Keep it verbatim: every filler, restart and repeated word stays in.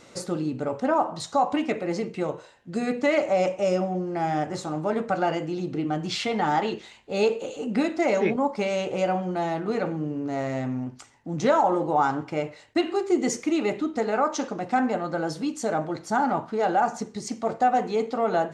questo libro, però scopri che per esempio Goethe è, è un, adesso non voglio parlare di libri, ma di scenari, e, e Goethe è Sì, uno che era un, lui era un, ehm, un geologo anche, per cui ti descrive tutte le rocce come cambiano dalla Svizzera a Bolzano, qui a là, si, si portava dietro la